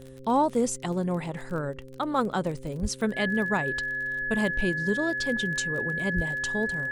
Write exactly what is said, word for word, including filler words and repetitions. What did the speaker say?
All this Eleanor had heard, among other things, from Edna Wright, but had paid little attention to it when Edna had told her.